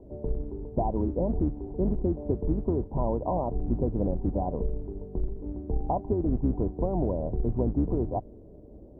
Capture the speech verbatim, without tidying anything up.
Battery empty indicates that Beeper is powered off because of an empty battery. Updating Beeper's firmware is when Beeper is